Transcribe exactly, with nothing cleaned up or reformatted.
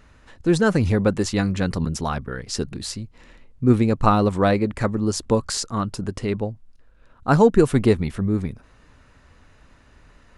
"There's nothing here but this young gentleman's library," said Lucy, moving a pile of ragged, coverless books onto the table. "I hope you'll forgive me for moving them."